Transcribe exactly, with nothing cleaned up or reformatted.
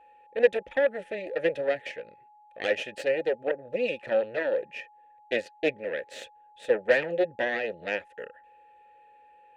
In the topography of interaction, I should say that what we call knowledge is ignorance surrounded by laughter.